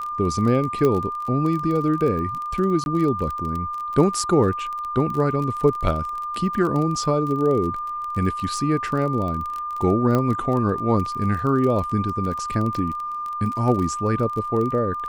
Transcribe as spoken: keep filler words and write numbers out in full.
There was a man killed only the other day through his wheel buckling. Don't scorch, don't ride on the footpath, keep your own side of the road, and if you see a tram line, go round the corner at once and hurry off into the next county, and always light up before dark.